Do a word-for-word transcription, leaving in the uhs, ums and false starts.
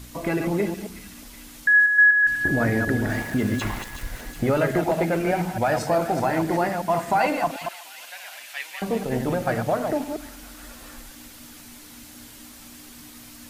क्या लिखोगे? Y into Y, ये लीजिए, ये वाला टू कॉपी कर लिया, वाई स्क्वायर को वाई इंटू वाई, और फाइव तो इंटू में फाइव अपॉन टू।